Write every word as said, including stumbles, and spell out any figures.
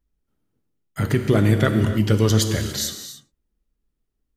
Aquest planeta orbita dos estels.